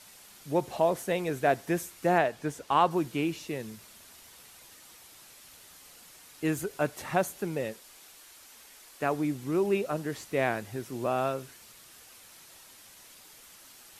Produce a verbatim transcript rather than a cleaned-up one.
what Paul's saying is that this debt, this obligation, is a testament that we really understand his love